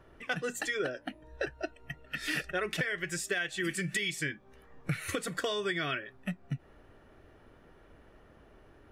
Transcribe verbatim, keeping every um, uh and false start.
Yeah, let's do that. I don't care if it's a statue, it's indecent. Put some clothing on it.